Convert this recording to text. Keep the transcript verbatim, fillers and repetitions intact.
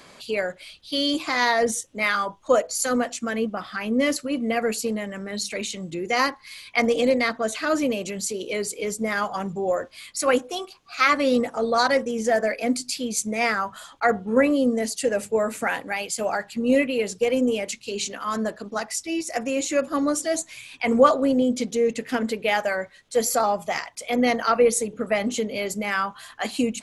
here. He has now put so much money behind this. We've never seen an administration do that. And the Indianapolis Housing Agency is, is now on board. So I think having a lot of these other entities now are bringing this to the forefront, right? So our community is getting the education on the complexities of the issue of homelessness and what we need to do to come together to solve that. And then obviously prevention is now a huge